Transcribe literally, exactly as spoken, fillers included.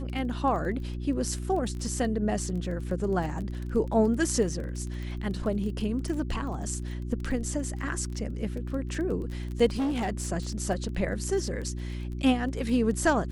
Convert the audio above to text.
and hard, he was forced to send a messenger for the lad who owned the scissors, and when he came to the palace, the princess asked him if it were true that he had such and such a pair of scissors, and if he would sell it